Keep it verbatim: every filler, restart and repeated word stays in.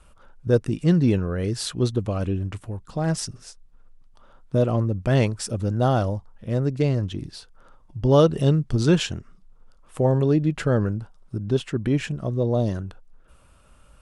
that the Indian race was divided into four classes, that on the banks of the Nile and the Ganges, blood and position formally determined the distribution of the land,